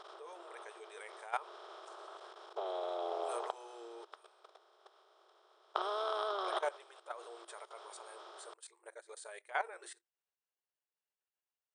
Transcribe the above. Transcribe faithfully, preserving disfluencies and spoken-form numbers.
mereka juga direkam. Lalu mereka diminta untuk membicarakan masalah yang bisa mereka selesaikan, dan di situ